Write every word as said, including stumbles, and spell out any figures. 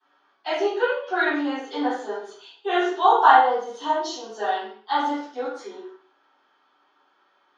As he couldn't prove his innocence, he was brought by the detention zone as if guilty.